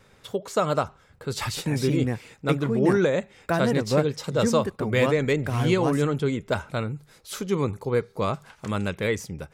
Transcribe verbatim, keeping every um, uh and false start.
속상하다. 그래서 자신들이 남들 몰래 자신의 책을 찾아서 그 매대 맨 위에 올려놓은 적이 있다라는 수줍은 고백과 만날 때가 있습니다.